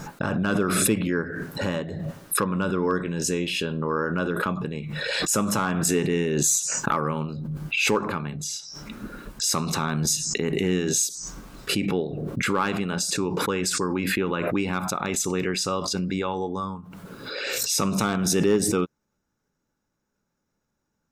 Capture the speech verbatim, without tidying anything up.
another figurehead from another organization or another company. Sometimes it is our own shortcomings. Sometimes it is people driving us to a place where we feel like we have to isolate ourselves and be all alone. Sometimes it is those